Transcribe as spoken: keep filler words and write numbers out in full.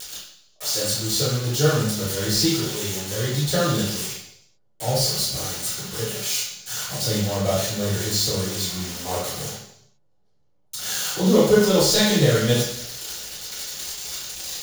ostensibly serving the Germans, but very secretly and very determinedly, also spying for the British. I'll tell you more about him later. His story is remarkable. We'll do a quick little secondary myth.